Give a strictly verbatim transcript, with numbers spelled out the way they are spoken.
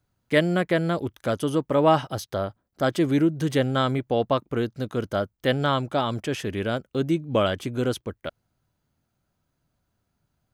केन्ना केन्ना उदकाचो जो प्रवाह आसता, ताचे विरुध्द जेन्ना आमी पोंवपाक प्रयत्न करतात तेन्ना आमकां आमच्या शरिरांत अदीक बळाची गरज पडटा.